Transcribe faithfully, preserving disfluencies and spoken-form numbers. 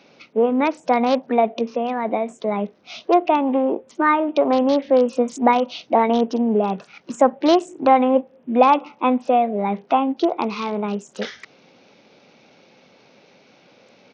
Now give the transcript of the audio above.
A must donate blood to save others' life. You can give smile to many faces by donating blood. So please donate blood and save life. Thank you and have a nice day.